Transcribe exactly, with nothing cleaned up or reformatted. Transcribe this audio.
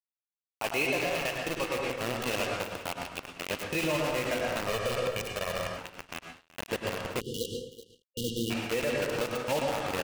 ఆ data yes three పక్కకి run చేయాలనుకుంటున్నాను. ఎస్ త్రీలో ఉన్న డేటా లోపలికి తీసుకురావాలి. డేటా